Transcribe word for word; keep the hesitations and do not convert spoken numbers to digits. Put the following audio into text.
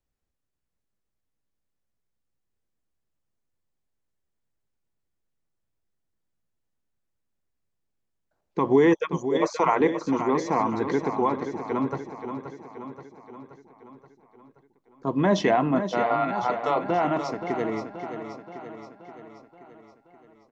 طب وايه ده مش بيأثر عليك، مش بيأثر على مذاكرتك ووقتك والكلام ده؟ طب ماشي يا عم، انت هتضيع نفسك كده ليه؟